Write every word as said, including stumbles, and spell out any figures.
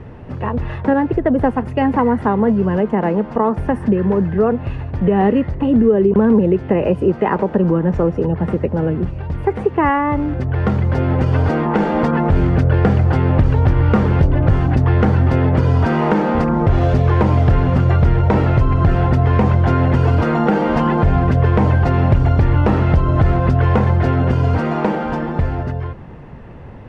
kan. Nah, nanti kita bisa saksikan sama-sama gimana caranya proses demo drone dari T dua puluh lima milik Tri S I T atau Tribuana Solusi Inovasi Teknologi. Saksikan.